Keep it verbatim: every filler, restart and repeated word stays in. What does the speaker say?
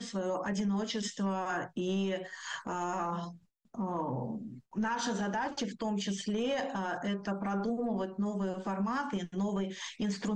свое одиночество. И а, а, наша задача в том числе а, это продумывать новые форматы, новые инструменты